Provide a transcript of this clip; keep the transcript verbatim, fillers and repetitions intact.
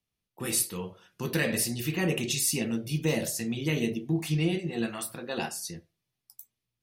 Questo potrebbe significare che ci siano diverse migliaia di buchi neri nella nostra galassia.